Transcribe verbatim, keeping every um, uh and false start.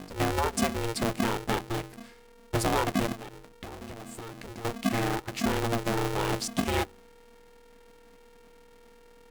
you know, not taking into account that, like, there's a lot of people that don't give a fuck and don't care, are trying to live their own lives, can't